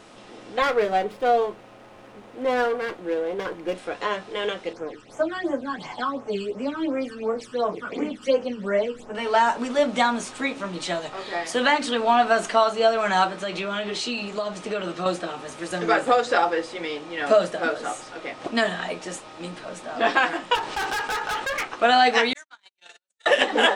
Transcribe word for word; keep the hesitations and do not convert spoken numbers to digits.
Not really. I'm still... No, not really. Not good for... Uh, no, not good for him. Sometimes it's not healthy. The only reason we're still... We've taken breaks, but they la we live down the street from each other. Okay. So eventually one of us calls the other one up. It's like, do you want to go... She loves to go to the post office for some reason. About post office, you mean, you know... Post office. Post office. Okay. No, no, I just mean post office. But I like where you're...